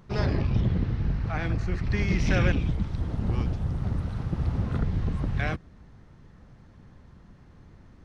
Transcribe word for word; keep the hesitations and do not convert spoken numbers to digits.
I am fifty-seven. Good.